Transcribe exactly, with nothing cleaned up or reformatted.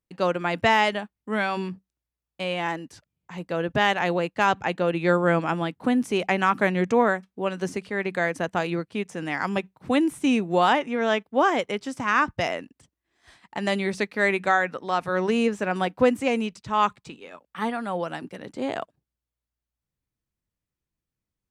go to my bedroom and I go to bed. I wake up. I go to your room. I'm like, Quincy, I knock on your door. One of the security guards that thought you were cute's in there. I'm like, Quincy, what? You were like, what? It just happened. And then your security guard lover leaves. And I'm like, Quincy, I need to talk to you. I don't know what I'm going to do.